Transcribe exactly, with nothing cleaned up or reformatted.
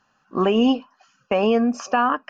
Lee Fahnestock